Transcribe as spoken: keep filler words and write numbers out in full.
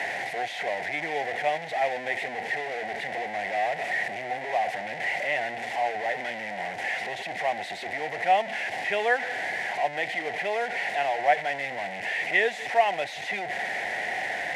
Verse twelve, he who overcomes, I will make him a pillar in the temple of my God, and he won't go out from it, and I'll write my name on it. Those two promises. If you overcome, pillar, I'll make you a pillar, and I'll write my name on you. His promise to